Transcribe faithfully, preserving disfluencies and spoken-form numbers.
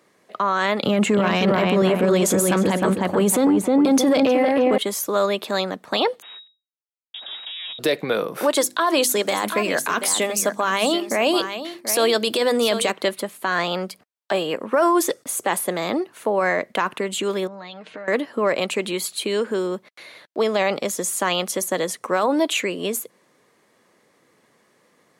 on, Andrew, Andrew Ryan, Ryan, I believe, releases, releases some type some of type poison, poison into, the, into air, the air, which is slowly killing the plants. Dick move. Which is obviously bad for your oxygen supply, right? So you'll be given the objective to find a rose specimen for Doctor Julie Langford, who we're introduced to, who we learn is a scientist that has grown the trees.